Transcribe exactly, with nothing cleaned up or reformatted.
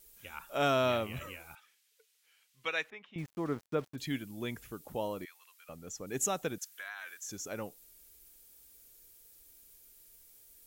Yeah. Um, yeah, yeah, yeah. But I think he sort of substituted length for quality a little bit on this one. It's not that it's bad. It's just I don't.